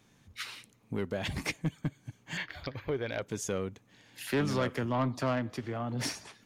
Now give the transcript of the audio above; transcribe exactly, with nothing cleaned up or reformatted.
we're back with an episode. Feels like a long time, to be honest.